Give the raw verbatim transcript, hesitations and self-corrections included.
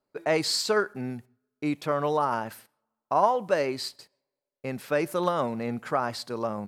a certain eternal life, all based in faith alone, in Christ alone.